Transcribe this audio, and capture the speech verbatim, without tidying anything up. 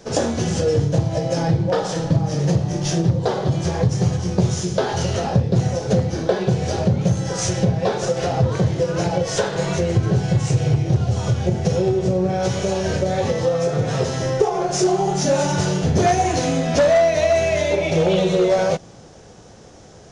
Soldier, baby, baby.